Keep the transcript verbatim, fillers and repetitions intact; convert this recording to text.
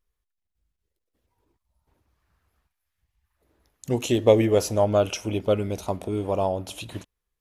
Ok, bah oui, ouais, c'est normal, tu voulais pas le mettre un peu, voilà, en difficulté.